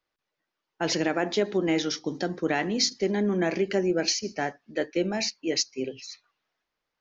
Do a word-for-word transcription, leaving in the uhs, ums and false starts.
Els gravats japonesos contemporanis tenen una rica diversitat de temes i estils.